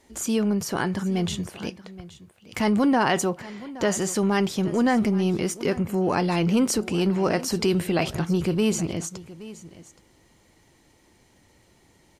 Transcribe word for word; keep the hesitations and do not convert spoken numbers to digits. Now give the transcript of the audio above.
Beziehungen zu anderen Menschen pflegt. Kein Wunder also, dass es so manchem unangenehm ist, irgendwo allein hinzugehen, wo er zudem vielleicht noch nie gewesen ist.